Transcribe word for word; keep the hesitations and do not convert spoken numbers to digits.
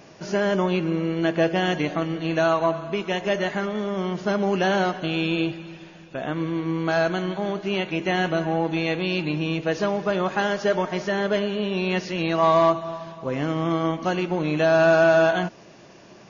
الإنسان إنك كادح إلى ربك كدحا فملاقيه فأما من أوتي كتابه بيمينه فسوف يحاسب حسابا يسيرا وينقلب إلى أهله